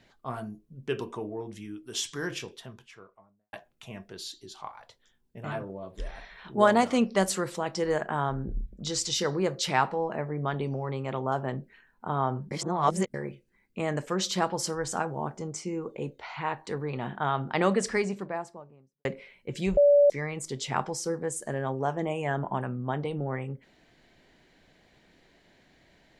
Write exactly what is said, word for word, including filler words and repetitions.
on biblical worldview, the spiritual temperature on that campus is hot. And I love that. Well, well and done. I think that's reflected, um, just to share, we have chapel every Monday morning at eleven. Um, there's no observatory. And the first chapel service, I walked into a packed arena. Um, I know it gets crazy for basketball games, but if you've experienced a chapel service at an eleven a.m. on a Monday morning,